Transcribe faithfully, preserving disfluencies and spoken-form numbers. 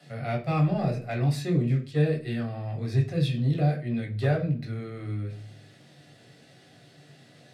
Heu, apparemment a a lancé au U K et en aux États-Unis là, une gamme de